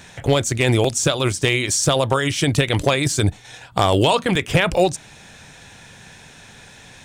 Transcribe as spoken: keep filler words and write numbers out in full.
Once again, the Old Settlers Day celebration taking place. And uh, welcome to Camp Old